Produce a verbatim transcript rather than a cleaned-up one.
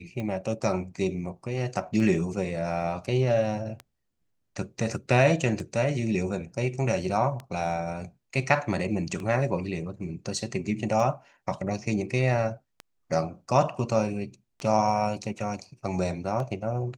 Khi mà tôi cần tìm một cái tập dữ liệu về ờ, cái ờ, thực tế thực tế trên thực tế dữ liệu về một cái vấn đề gì đó, hoặc là cái cách mà để mình chuẩn hóa cái bộ dữ liệu đó, thì mình, tôi sẽ tìm kiếm trên đó. Hoặc là đôi khi những cái ờ, đoạn code của tôi cho cho cho phần mềm đó thì nó